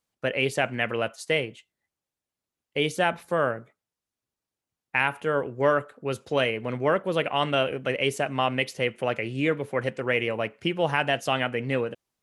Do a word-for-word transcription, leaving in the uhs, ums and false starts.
but A$AP never left the stage. A$AP Ferg, after Work was played, when Work was like on the like A$AP Mob mixtape for like a year before it hit the radio, like people had that song out, they knew it.